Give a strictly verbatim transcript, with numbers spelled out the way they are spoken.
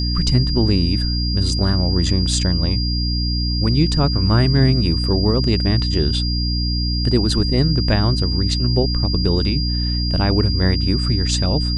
Pretend to believe, Missus Lammel resumed sternly, when you talk of my marrying you for worldly advantages, that it was within the bounds of reasonable probability that I would have married you for yourself?